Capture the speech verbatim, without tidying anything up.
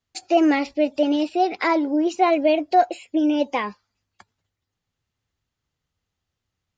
Los temas pertenecen a Luis Alberto Spinetta.